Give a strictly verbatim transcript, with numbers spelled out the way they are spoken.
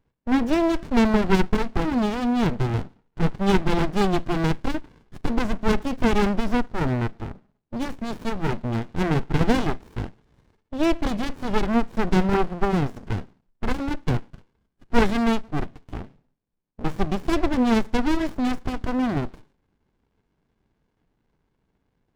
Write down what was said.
Но денег на новое пальто у нее не было, как не было денег и на то, чтобы заплатить аренду за комнату. Если сегодня она провалится, ей придется вернуться домой в Глазго. Прямо так, в кожаной куртке. До собеседования оставалось несколько минут.